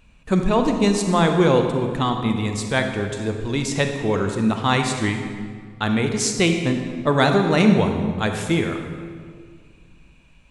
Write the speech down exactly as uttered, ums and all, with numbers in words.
Compelled against my will to accompany the inspector to the police headquarters in the High Street, I made a statement, a rather lame one, I fear.